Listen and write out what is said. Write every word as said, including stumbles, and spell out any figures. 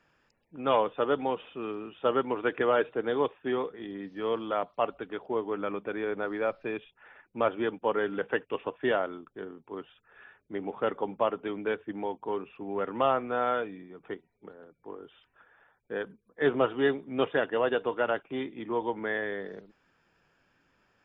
No, sabemos sabemos de qué va este negocio y yo la parte que juego en la Lotería de Navidad es más bien por el efecto social, que pues mi mujer comparte un décimo con su hermana y en fin, eh, pues eh, es más bien, no sea que vaya a tocar aquí y luego me